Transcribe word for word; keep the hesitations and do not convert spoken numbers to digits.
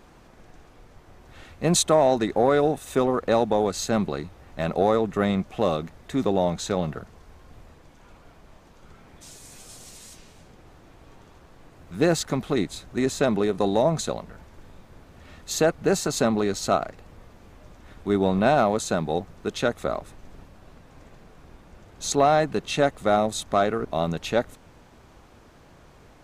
Install the oil filler elbow assembly and oil drain plug to the long cylinder. This completes the assembly of the long cylinder. Set this assembly aside. We will now assemble the check valve. Slide the check valve spider on the check